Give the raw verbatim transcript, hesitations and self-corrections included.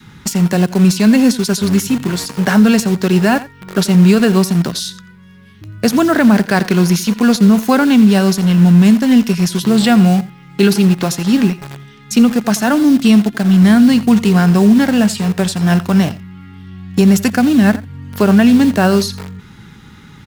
presenta la comisión de Jesús a sus discípulos, dándoles autoridad, los envió de dos en dos. Es bueno remarcar que los discípulos no fueron enviados en el momento en el que Jesús los llamó y los invitó a seguirle, sino que pasaron un tiempo caminando y cultivando una relación personal con Él. Y en este caminar fueron alimentados